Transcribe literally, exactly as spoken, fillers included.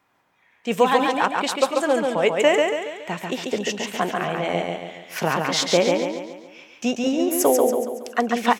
Die vorher nicht abgesprochen, sondern heute darf ich dem Stefan eine Frage stellen, die ihn so an die